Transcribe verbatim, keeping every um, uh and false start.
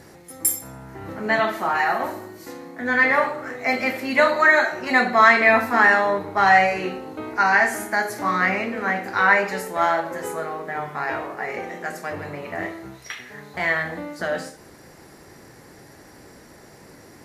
a metal file. And then I don't, and if you don't want to, you know, buy nail file by us, that's fine. Like, I just love this little nail file. I, that's why we made it. And so